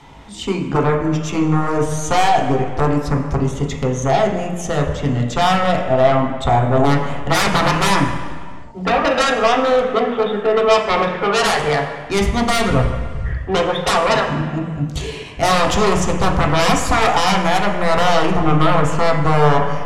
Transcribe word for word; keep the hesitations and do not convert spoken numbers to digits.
Dzisiaj Городищенської се директориця туристичної zajednice općine Čarne, Reon Čarbanja. Reon, dobar dan. Dobar dan vama i svim slušateljima Pomorskog radija. Jesmo dobro? Nego šta, moram? Evo, čuje se to po glasu, a naravno, Reo, idemo malo sad do